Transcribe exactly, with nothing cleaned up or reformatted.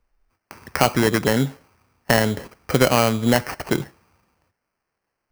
copy it again, and put it on the next key.